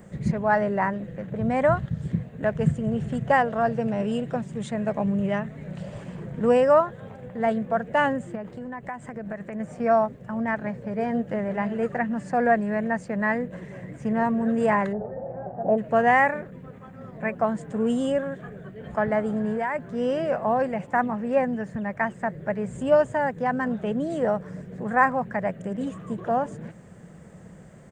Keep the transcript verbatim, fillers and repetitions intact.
llevó adelante. Primero, lo que significa el rol de MEVIR construyendo comunidad. Luego, la importancia que una casa que perteneció a una referente de las letras no solo a nivel nacional, sino mundial, el poder reconstruir con la dignidad que hoy la estamos viendo. Es una casa preciosa que ha mantenido sus rasgos característicos.